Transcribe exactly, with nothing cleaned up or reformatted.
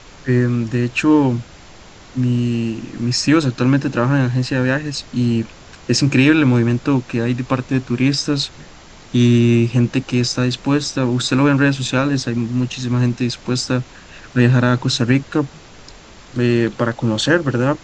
Em, de hecho, mi- mis tíos actualmente trabajan en agencia de viajes y es increíble el movimiento que hay de parte de turistas y gente que está dispuesta. Usted lo ve en redes sociales, hay muchísima gente dispuesta a viajar a Costa Rica eh, para conocer, ¿verdad?